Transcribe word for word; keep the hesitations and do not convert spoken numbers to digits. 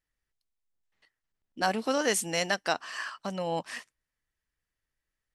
なるほどですね。なんか、あの、